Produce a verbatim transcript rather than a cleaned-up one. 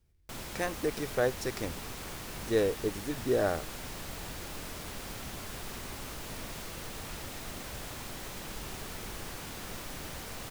Kentucky Fried Chicken yɛ edidibea